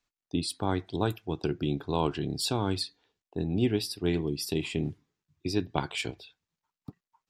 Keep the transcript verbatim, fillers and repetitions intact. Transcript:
Despite Lightwater being larger in size, the nearest railway station is at Bagshot.